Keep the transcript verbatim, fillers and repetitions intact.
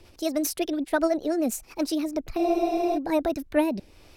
She has been stricken with trouble and illness, and she has depended by a bite of bread.